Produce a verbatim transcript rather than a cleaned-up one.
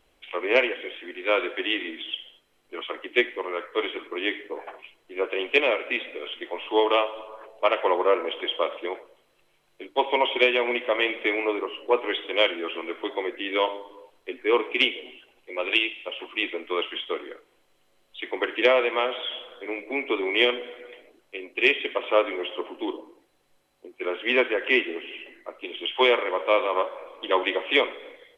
extraordinaria sensibilidad de Peridis, de los arquitectos redactores del proyecto y de la treintena de artistas que con su obra van a colaborar en este espacio, el Pozo no será ya únicamente uno de los cuatro escenarios donde fue cometido el peor crimen que Madrid ha sufrido en toda su historia. Se convertirá además en un punto de unión entre ese pasado y nuestro futuro, entre las vidas de aquellos a quienes les fue arrebatada y la obligación